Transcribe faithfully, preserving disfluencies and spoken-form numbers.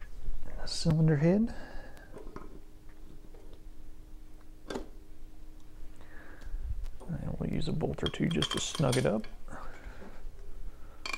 cylinder head. And we'll use a bolt or two just to snug it up.